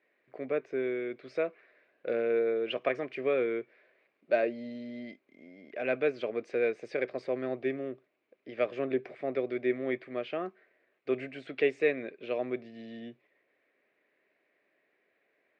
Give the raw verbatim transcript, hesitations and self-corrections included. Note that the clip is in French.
combattent, heu, tout ça. Heu, genre, par exemple, tu vois, heu, bah, il il à la base, genre, en mode sa sa sœur est transformée en démon, il va rejoindre les pourfendeurs de démons et tout machin. Dans Jujutsu Kaisen, genre en mode il